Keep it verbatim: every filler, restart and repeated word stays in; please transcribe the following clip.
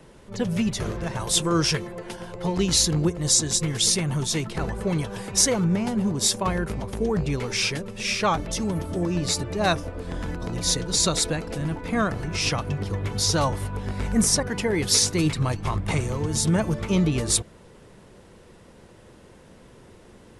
to veto the House version. Police and witnesses near San Jose, California, say a man who was fired from a Ford dealership shot two employees to death. Police say the suspect then apparently shot and killed himself. And Secretary of State Mike Pompeo has met with India's